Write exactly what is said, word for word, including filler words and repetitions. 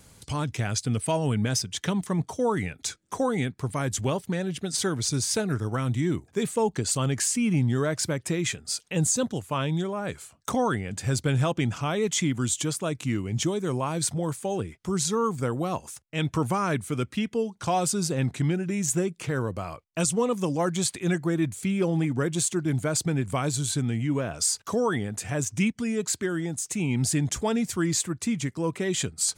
Podcast and the following message come from Corient. Corient provides wealth management services centered around you. They focus on exceeding your expectations and simplifying your life. Corient has been helping high achievers just like you enjoy their lives more fully, preserve their wealth, and provide for the people, causes, and communities they care about. As one of the largest integrated fee-only registered investment advisors in the U S, Corient has deeply experienced teams in twenty-three strategic locations.